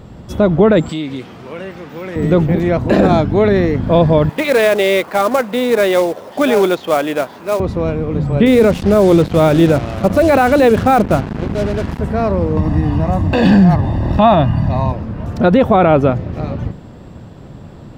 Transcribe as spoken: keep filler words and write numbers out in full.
ګوړه کیږي اوهو ډېره یعنې کامه ډېره یو ښکلې ولسوالي ده ډېره شنه ولسوالي ده څنګه راغلی وې ښار ته ها دې خوا راځه